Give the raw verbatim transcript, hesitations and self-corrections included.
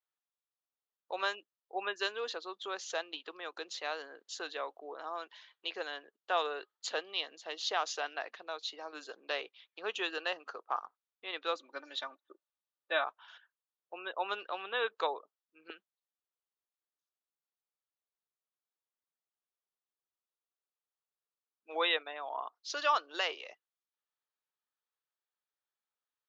我们我们人如果小时候住在山里都没有跟其他人社交过，然后你可能到了成年才下山来看到其他的人类，你会觉得人类很可怕，因为你不知道怎么跟他们相处。对啊，我们我们我们那个狗，嗯哼，我也没有啊，社交很累耶。